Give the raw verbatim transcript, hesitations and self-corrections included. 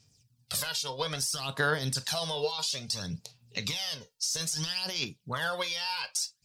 Professional women's soccer in Tacoma, Washington. Again, Cincinnati, where are we at?